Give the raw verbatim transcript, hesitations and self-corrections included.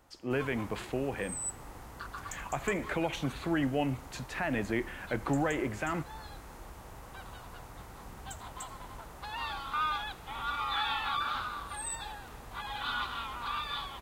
living before him. I think Colossians three, one to ten is a, a great example.